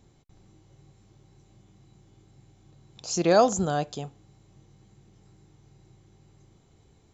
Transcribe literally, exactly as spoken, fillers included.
сериал знаки